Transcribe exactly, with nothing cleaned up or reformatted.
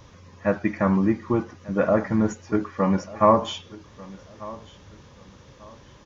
had become liquid, and the alchemist took from his pouch